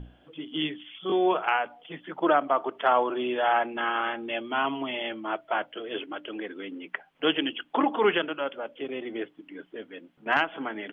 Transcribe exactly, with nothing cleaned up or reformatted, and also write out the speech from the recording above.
kuti isu hatisi kuramba kutaurirana nemamwe mapato ezvematongerwo enyika. Ndo chinhu chikurukuru chandoda kuti vateereri vestudio seven nhasi manheru